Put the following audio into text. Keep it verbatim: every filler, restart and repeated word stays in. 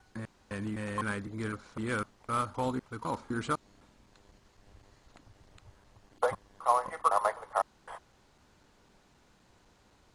and you and I can get a fee of uh, quality the call for yourself. Thanks for calling you, but I'm making the